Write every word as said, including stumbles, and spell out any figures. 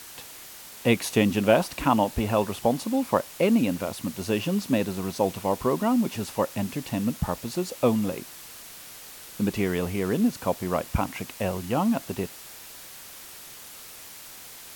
Exchange Invest cannot be held responsible for any investment decisions made as a result of our programme, which is for entertainment purposes only. The material herein is copyright Patrick L. Young at the date